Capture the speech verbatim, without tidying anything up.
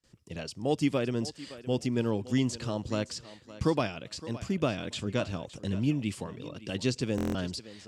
It has multivitamins, multi-mineral greens complex, probiotics and prebiotics for gut health, an immunity formula, digestive enzymes,